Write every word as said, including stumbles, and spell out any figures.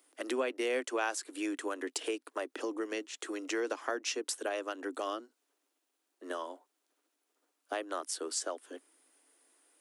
And do I dare to ask of you to undertake my pilgrimage to endure the hardships that I have undergone? No, I am not so selfish.